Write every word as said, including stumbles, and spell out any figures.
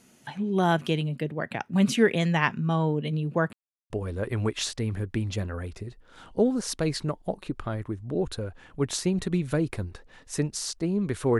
I love getting a good workout. Once you're in that mode and you work boiler in which steam had been generated, all the space not occupied with water would seem to be vacant, since steam before it